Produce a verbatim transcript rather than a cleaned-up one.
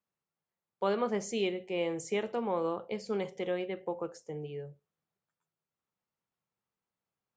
Podemos decir que en cierto modo es un esteroide poco extendido.